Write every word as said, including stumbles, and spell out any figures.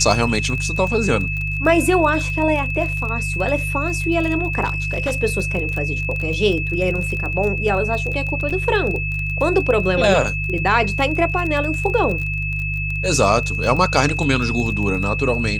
pensar realmente no que você tá fazendo. Mas eu acho que ela é até fácil. Ela é fácil e ela é democrática. É que as pessoas querem fazer de qualquer jeito e aí não fica bom e elas acham que é culpa do frango. Quando o problema é. da acessibilidade tá entre a panela e o fogão. Exato. É uma carne com menos gordura, naturalmente.